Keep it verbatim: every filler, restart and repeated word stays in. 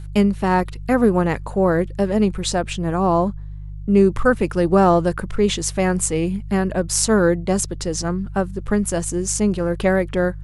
In fact, everyone at court, of any perception at all, knew perfectly well the capricious fancy and absurd despotism of the princess's singular character.